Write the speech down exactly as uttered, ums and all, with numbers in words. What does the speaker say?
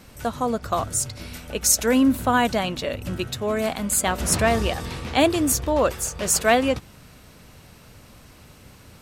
the Holocaust, extreme fire danger in Victoria and South Australia, and in sports, Australia